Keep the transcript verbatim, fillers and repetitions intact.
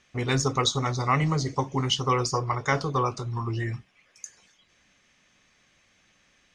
milers de persones anònimes i poc coneixedores del mercat o de la tecnologia.